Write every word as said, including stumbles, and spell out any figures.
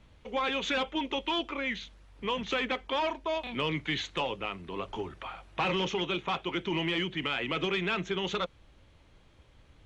Guaio se appunto tu, Chris, non sei d'accordo? Non ti sto dando la colpa. Parlo solo del fatto che tu non mi aiuti mai, ma d'ora innanzi non sarà...